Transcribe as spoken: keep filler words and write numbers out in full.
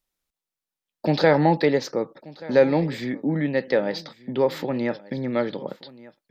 Contrairement au télescope, la longue-vue ou lunette terrestre doit fournir une image droite.